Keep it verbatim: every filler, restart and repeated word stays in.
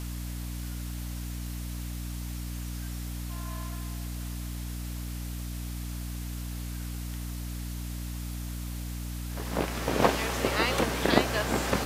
There's the island behind us.